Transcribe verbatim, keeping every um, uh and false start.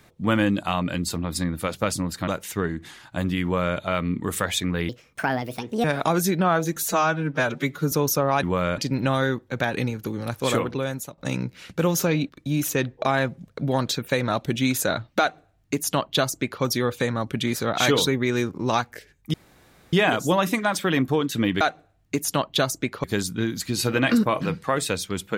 women um, and sometimes in the first person, all this kind of let through, and you were um, refreshingly pro everything. Yeah. yeah, I was no, I was excited about it because also I were, didn't know about any of the women. I thought sure. I would learn something, but also you said I want a female producer, but it's not just because you're a female producer. I sure. actually really like. Yeah, yes. Well, I think that's really important to me. But it's not just because because the, so the next part of the process was put.